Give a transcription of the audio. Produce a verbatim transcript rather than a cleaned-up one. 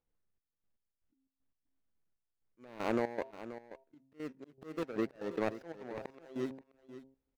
まあ、あの、あの、一定、一定程度理解できます。そもそも、